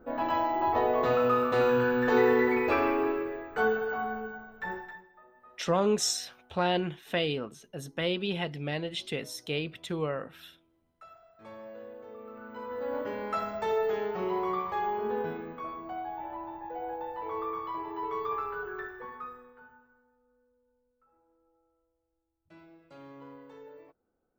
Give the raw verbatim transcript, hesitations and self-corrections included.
Trunks' plan fails, as Baby had managed to escape to Earth.